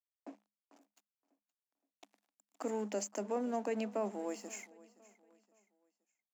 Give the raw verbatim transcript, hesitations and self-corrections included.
круто с тобой много не повозишь